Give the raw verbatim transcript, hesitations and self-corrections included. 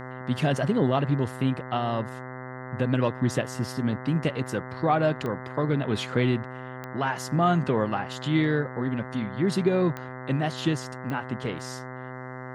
because I think a lot of people think of the Metabolic Reset system and think that it's a product or a program that was created last month or last year or even a few years ago. And that's just not the case.